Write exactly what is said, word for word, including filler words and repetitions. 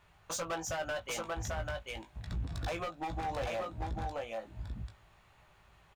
sa bansa natin, sa bansa natin ay magbubunga yan, ay magbubunga yan.